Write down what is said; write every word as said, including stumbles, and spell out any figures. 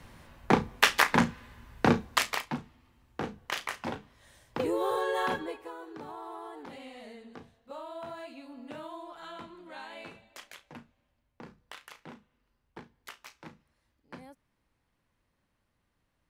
You won't love me come morning, boy, you know I'm right.